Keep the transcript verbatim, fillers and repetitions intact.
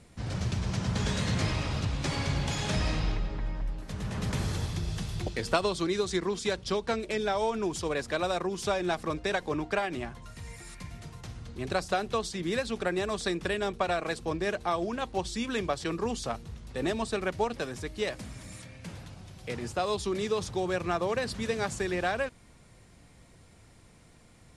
Estados Unidos y Rusia chocan en la ONU sobre escalada rusa en la frontera con Ucrania. Mientras tanto, civiles ucranianos se entrenan para responder a una posible invasión rusa. Tenemos el reporte desde Kiev. En Estados Unidos, gobernadores piden acelerar el